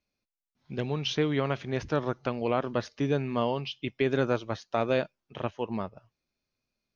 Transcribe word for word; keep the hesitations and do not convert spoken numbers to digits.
Damunt seu hi ha una finestra rectangular bastida en maons i pedra desbastada reformada.